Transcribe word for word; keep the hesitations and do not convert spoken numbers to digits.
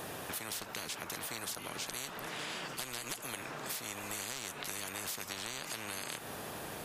ألفين وستة عشر حتى ألفين وسبعة وعشرين أن نؤمن في نهاية يعني الاستراتيجية أن